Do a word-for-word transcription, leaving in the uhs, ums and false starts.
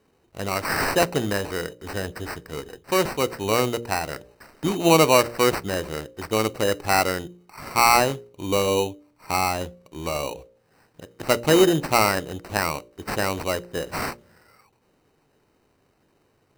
And our second measure is anticipated. First, let's learn the pattern. Root one of our first measure is going to play a pattern high, low, high, low. If I play it in time and count, it sounds like this.